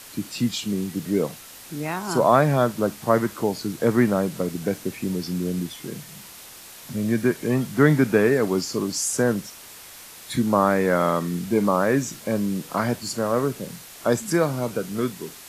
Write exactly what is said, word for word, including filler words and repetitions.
to teach me the drill. Yeah. So I had like private courses every night by the best perfumers in the industry. And during the day, I was sort of sent to my um, demise, and I had to smell everything. I still have that notebook.